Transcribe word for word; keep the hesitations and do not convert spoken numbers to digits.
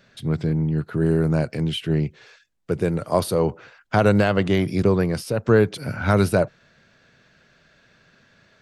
within your career in that industry, but then also how to navigate building a separate, how does that